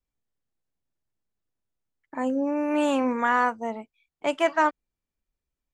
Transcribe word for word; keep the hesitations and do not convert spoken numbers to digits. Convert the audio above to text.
Ay, mi madre. Es que también